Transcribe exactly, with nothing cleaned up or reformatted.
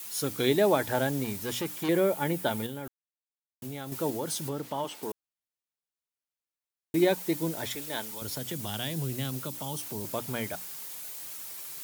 सकयल्या वाठारांनी जशे केरळ आनी तामिळनाडू हांनी आमकां वर्सभर पावस पळोवंक दर्याक तेंकून आशिल्ल्यान वर्साचे बाराय म्हयने आमकां पावस पळोवपाक मेळटा.